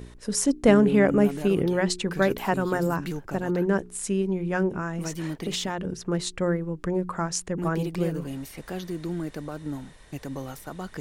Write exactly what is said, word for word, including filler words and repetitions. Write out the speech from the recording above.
So sit down here at my feet and rest your bright head on my lap, that I may not see in your young eyes the shadows my story will bring across their bonny blue.